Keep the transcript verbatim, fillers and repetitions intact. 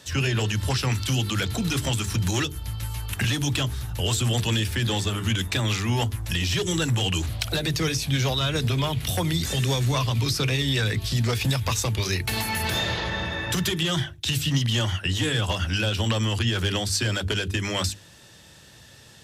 Lors du prochain tour de la Coupe de France de football. Les Bouquins recevront en effet dans un peu plus de quinze jours les Girondins de Bordeaux. La météo à l'issue du journal. Demain, promis, on doit avoir un beau soleil qui doit finir par s'imposer. Tout est bien qui finit bien. Hier, la gendarmerie avait lancé un appel à témoins.